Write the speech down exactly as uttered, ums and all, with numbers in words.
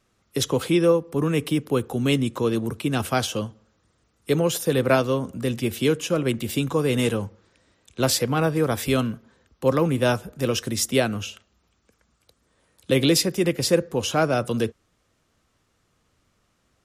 escogido por un equipo ecuménico de Burkina Faso, hemos celebrado del dieciocho al veinticinco de enero la Semana de Oración por la Unidad de los Cristianos. La Iglesia tiene que ser posada donde